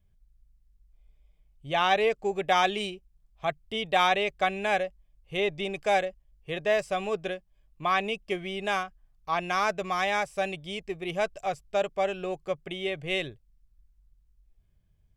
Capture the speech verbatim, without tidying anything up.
यारेकूगडाली, हट्टीडारे कन्नड़, हे दिनकर, हृदयसमुद्र, माणिक्यवीणा आ नादमाया सन गीत वृहत स्तर पर लोकप्रिय भेल।